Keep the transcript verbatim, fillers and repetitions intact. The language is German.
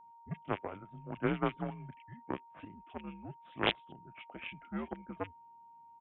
Mittlerweile sind Modellversionen mit über zehn Tonnen Nutzlast und entsprechend höherem Gesamtgewicht